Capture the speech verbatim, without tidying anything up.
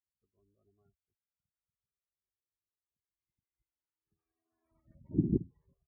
Abbandona Marco.